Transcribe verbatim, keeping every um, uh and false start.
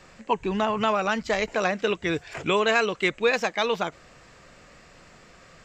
Porque una, una avalancha esta, la gente lo que logra, lo que puede sacarlo, saca.